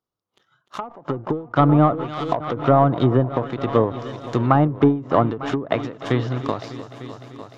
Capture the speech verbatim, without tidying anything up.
Half of the gold coming out of the ground isn't profitable to mine based on the true extraction cost.